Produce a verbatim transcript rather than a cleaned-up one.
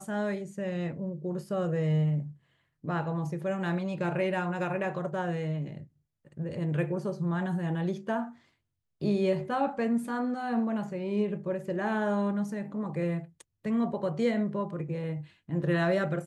pasado hice un curso de, va, como si fuera una mini carrera, una carrera corta de, de- en recursos humanos de analista. Y estaba pensando en, bueno, seguir por ese lado, no sé, es como que tengo poco tiempo porque entre la vida